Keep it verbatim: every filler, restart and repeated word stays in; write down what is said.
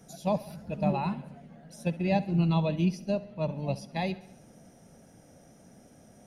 Softcatalà s'ha creat una nova llista per l'Skype.